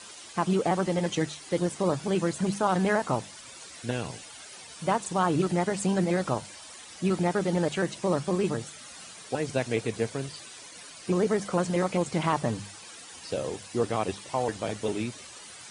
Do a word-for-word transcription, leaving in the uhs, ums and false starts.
Have you ever been in a church that was full of believers who saw a miracle? No. That's why you've never seen a miracle. You've never been in a church full of believers. Why does that make a difference? Believers cause miracles to happen. So, your God is powered by belief?